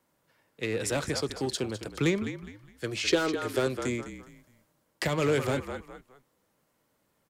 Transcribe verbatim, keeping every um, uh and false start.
אז הלכתי לעשות קורס של מטפלים, ומשם הבנתי כמה לא הבנתי.